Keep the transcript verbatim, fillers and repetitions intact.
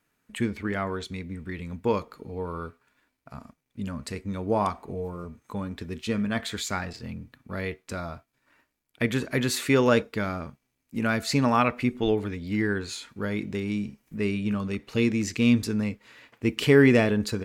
two to three hours, maybe reading a book or, uh, you know, taking a walk or going to the gym and exercising, right? Uh, I just, I just feel like, uh, you know, I've seen a lot of people over the years, right? They, they, you know, they play these games and they, they carry that into